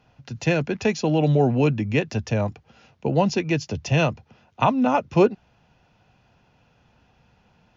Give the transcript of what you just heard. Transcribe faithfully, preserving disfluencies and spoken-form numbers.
to temp. It takes a little more wood to get to temp, but once it gets to temp, I'm not putting